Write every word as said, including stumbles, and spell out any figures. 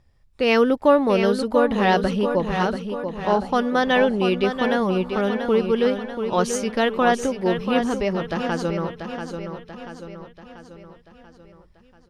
তেওঁলোকৰ মনোযোগৰ ধাৰাবাহিক অভাৱ, অসন্মান আৰু নিৰ্দেশনা অনুসৰণ কৰিবলৈ অস্বীকাৰ কৰাটো গভীৰভাৱে হতাশাজনক।